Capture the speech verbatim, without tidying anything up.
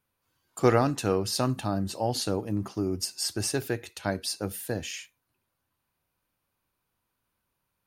Curanto sometimes also includes specific types of fish.